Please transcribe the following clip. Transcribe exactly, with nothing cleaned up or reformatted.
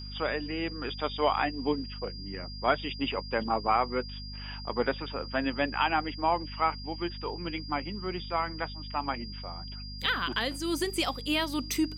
zu erleben, ist das so ein Wunsch von mir. Weiß ich nicht, ob der mal wahr wird. Aber das ist, wenn, wenn einer mich morgen fragt, wo willst du unbedingt mal hin, würde ich sagen, lass uns da mal hinfahren. Ah, also sind Sie auch eher so Typ